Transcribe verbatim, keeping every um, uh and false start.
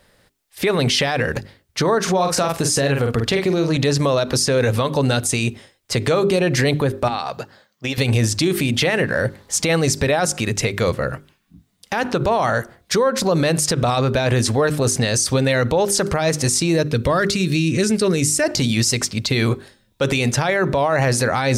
Feeling shattered, George walks off the set of a particularly dismal episode of Uncle Nutsy to go get a drink with Bob, leaving his doofy janitor, Stanley Spadowski, to take over. At the bar, George laments to Bob about his worthlessness when they are both surprised to see that the bar T V isn't only set to U sixty-two, but the entire bar has their eyes